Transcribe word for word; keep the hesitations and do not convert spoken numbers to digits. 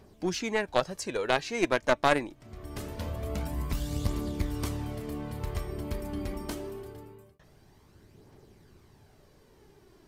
পুষিয়ে নেওয়ার কথা ছিল রাশিয়া, এবার তা পারেনি।